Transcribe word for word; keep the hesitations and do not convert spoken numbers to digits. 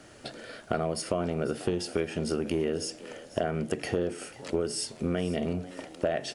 and I was finding that the first versions of the gears, um, the kerf was meaning that